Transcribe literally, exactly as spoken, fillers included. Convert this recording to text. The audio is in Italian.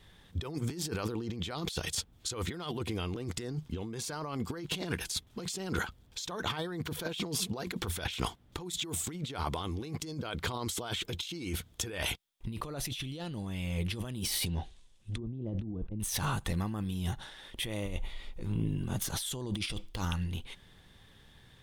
Don't visit other leading job sites. So if you're not looking on LinkedIn, you'll miss out on great candidates like Sandra. Start hiring professionals like a professional. Post your free job on linkedin dot com slash achieve today. Nicola Siciliano è giovanissimo. duemiladue, pensate, mamma mia. Cioè, ha solo diciotto anni.